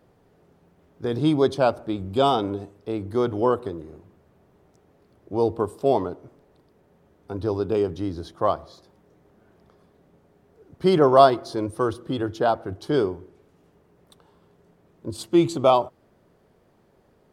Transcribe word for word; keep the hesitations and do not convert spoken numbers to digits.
that he which hath begun a good work in you will perform it until the day of Jesus Christ. Peter writes in First Peter chapter two and speaks about